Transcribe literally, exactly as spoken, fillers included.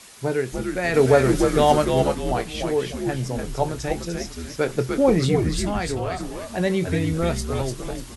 Whether it's a bed or whether it's a garment, I'm not quite sure. It depends on the commentators. But the point is you can decide all that, and then you can immerse the whole thing.